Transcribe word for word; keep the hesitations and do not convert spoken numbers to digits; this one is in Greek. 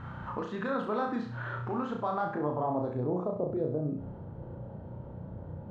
Ο συγκεκριμένος πελάτης πουλούσε πανάκριβα πράγματα και ρούχα, τα οποία δεν